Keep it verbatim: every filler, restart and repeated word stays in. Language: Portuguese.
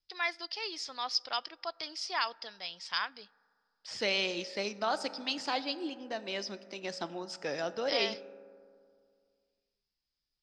Mais do que isso, o nosso próprio potencial também, sabe? Sei, sei. Nossa, que mensagem linda mesmo que tem essa música. Eu É. adorei.